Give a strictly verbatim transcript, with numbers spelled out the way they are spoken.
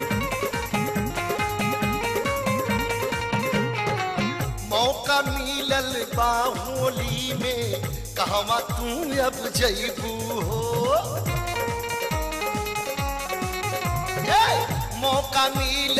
मौका मिलल बा होली में कहवा तू अब जइबू हो। मौका मिलल